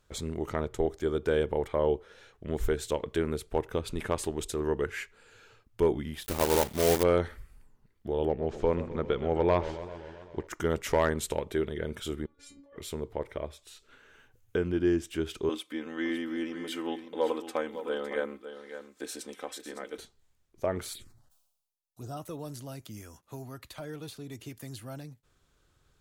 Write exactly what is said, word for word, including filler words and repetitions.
And we kind of talked the other day about how when we first started doing this podcast, Newcastle was still rubbish, but we used to have a lot more of a, well, a lot more fun and a bit more of a laugh, which we're going to try and start doing again because we've been listening to some of the podcasts, and it is just us being really, really miserable a lot of the time. But there again, this is Newcastle United. Thanks. Without the ones like you, who work tirelessly to keep things running,